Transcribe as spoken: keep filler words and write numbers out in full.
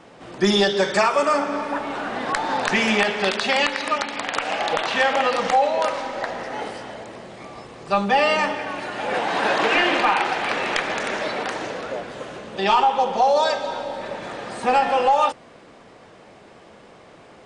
Be it the governor, be it the chancellor, the chairman of the board, the mayor, anybody. The Honorable Boyd, Senator Lawson.